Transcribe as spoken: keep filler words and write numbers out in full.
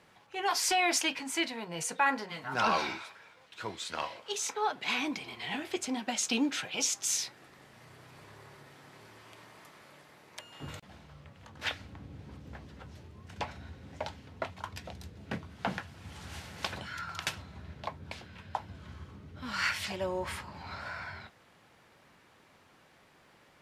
You're not seriously considering this, abandoning her? No, of course not. It's not abandoning her if it's in her best interests. Oh, I feel awful.